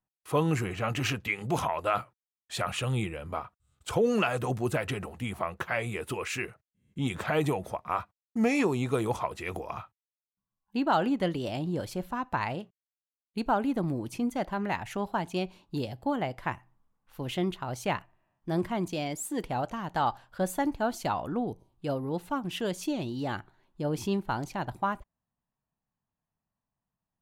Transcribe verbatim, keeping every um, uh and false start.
风水上这是顶不好的。像生意人吧，从来都不在这种地方开业做事，一开就垮，没有一个有好结果。李宝莉的脸有些发白，李宝莉的母亲在他们俩说话间也过来看，俯身朝下，能看见四条大道和三条小路有如放射线一样由新房下的花坛